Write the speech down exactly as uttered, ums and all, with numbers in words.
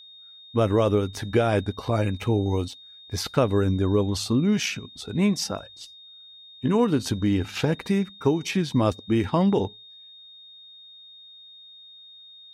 but rather to guide the client towards discovering their own solutions and insights. In order to be effective, coaches must be humble.